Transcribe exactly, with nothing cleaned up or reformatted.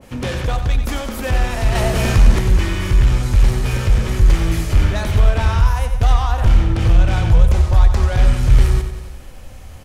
There's nothing to plan. That's what I